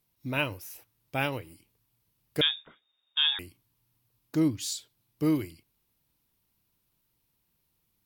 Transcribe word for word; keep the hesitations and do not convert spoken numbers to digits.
mouth, bowie, goose, buoy.